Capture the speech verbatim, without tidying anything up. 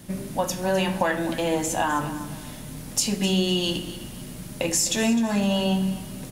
What's really important is um, to be extremely